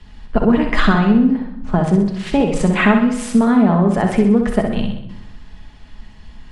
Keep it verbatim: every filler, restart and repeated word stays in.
But what a kind, pleasant face, and how he smiles as he looks at me.